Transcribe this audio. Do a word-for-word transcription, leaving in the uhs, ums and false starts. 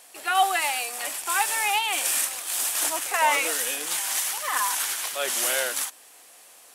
Going. It's farther in. Okay. Farther in? Yeah. Like where?